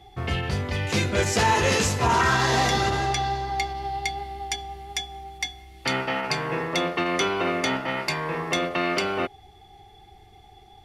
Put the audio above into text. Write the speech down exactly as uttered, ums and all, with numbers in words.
Keep her satisfied.